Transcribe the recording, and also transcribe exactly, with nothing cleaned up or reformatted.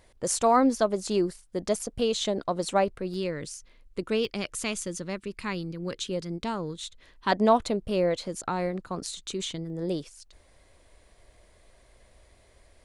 The storms of his youth, the dissipation of his riper years, the great excesses of every kind in which he had indulged, had not impaired his iron constitution in the least.